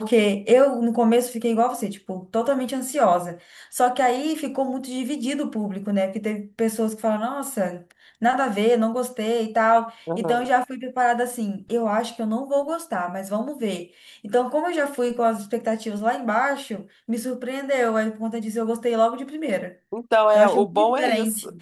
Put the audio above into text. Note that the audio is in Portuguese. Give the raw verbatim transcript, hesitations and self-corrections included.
Porque eu, no começo, fiquei igual você, tipo, totalmente ansiosa. Só que aí ficou muito dividido o público, né? Porque teve pessoas que falaram, nossa, nada a ver, não gostei e tal. Então, eu Aham. já fui preparada assim, eu acho que eu não vou gostar, mas vamos ver. Então, como eu já fui com as expectativas lá embaixo, me surpreendeu. Aí, por conta disso, eu gostei logo de primeira. Então, Eu é, achei o muito bom é isso. diferente.